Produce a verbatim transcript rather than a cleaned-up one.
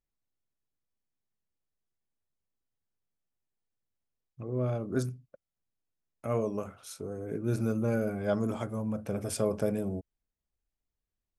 هو بإذن اه والله، بس بإذن الله يعملوا حاجة هما التلاتة سوا تاني